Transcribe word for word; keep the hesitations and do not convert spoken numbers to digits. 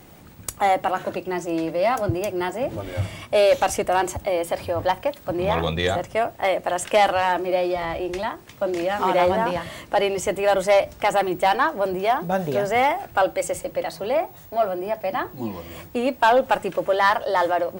Per l'Escopi Ignasi Bea. Bon dia, Ignasi. Bon dia. Per Ciutadans, Sergio Blázquez. Bon dia. Molt bon dia. Sergio. Per Esquerra, Mireia Ingla. Bon dia, Mireia. Hola, bon dia. Per Iniciativa, Roser Casamitjana. Bon dia. Bon dia. Roser. Pel P S C, Pere Soler. Molt bon dia, Pere. Molt bon dia. I pel Partit Popular, l'Àlvaro